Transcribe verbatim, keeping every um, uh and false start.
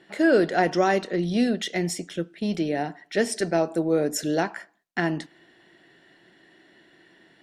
Could, I'd write a huge encyclopedia just about the words luck and